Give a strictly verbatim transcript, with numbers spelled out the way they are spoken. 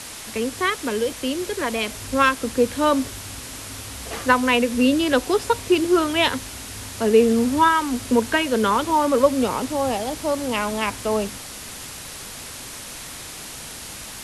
Cánh sát và lưỡi tím rất là đẹp, hoa cực kỳ thơm. Dòng này được ví như là quốc sắc thiên hương đấy ạ. Bởi vì hoa một cây của nó thôi, một bông nhỏ thôi là đã thơm ngào ngạt rồi.